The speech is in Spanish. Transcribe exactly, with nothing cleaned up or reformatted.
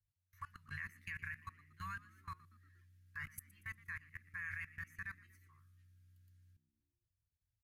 Fue Douglas quien recomendó a Defoe a Steven Tyler para reemplazar a Whitford.